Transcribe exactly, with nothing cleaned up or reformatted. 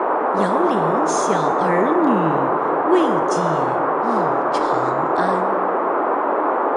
遥怜小儿女，未解忆长安。